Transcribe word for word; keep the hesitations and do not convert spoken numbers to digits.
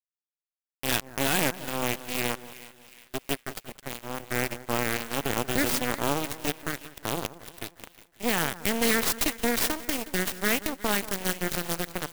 Yeah, and I have no idea the difference between one dragon bar and another, other There's than they're all different colors. Yeah, and there's, there's something, there's dragonflies and then there's another kind of